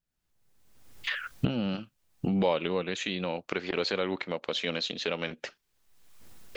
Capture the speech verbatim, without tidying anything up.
Mm, vale, vale, sí, no, prefiero hacer algo que me apasione, sinceramente.